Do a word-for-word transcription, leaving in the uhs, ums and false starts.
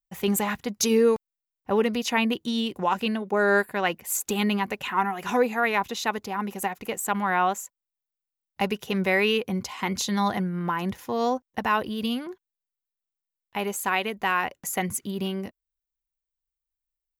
the things I have to do. I wouldn't be trying to eat, walking to work, or like standing at the counter, like, hurry, hurry, I have to shove it down because I have to get somewhere else. I became very intentional and mindful about eating. I decided that since eating